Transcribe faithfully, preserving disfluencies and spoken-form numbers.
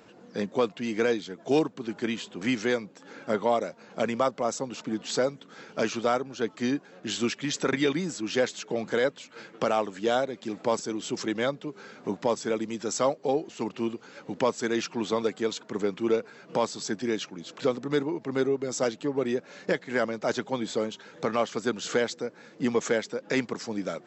enquanto Igreja, corpo de Cristo, vivente, agora animado pela ação do Espírito Santo, ajudarmos a que Jesus Cristo realize os gestos concretos para aliviar aquilo que pode ser o sofrimento, o que pode ser a limitação ou, sobretudo, o que pode ser a exclusão daqueles que, porventura, possam sentir excluídos. Portanto, a primeira, a primeira mensagem que eu daria é que realmente haja condições para nós fazermos festa e uma festa em profundidade.